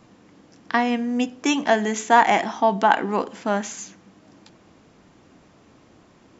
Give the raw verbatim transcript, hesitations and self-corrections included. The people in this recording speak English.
I am meeting Alisa at Hobart Road first